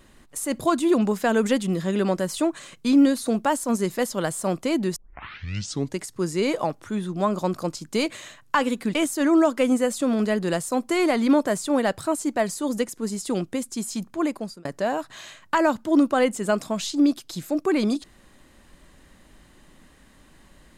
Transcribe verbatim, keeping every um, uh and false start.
Ces produits ont beau faire l'objet d'une réglementation, ils ne sont pas sans effet sur la santé de ceux qui sont exposés en plus ou moins grande quantité. Agriculteurs. Et selon l'Organisation mondiale de la santé, l'alimentation est la principale source d'exposition aux pesticides pour les consommateurs. Alors pour nous parler de ces intrants chimiques qui font polémique,